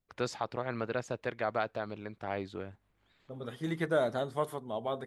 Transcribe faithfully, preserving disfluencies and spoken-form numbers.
تصحى تروح المدرسة، ترجع بقى تعمل اللي انت عايزه يعني. طب ما تحكي لي كده، تعالى نفضفض مع بعض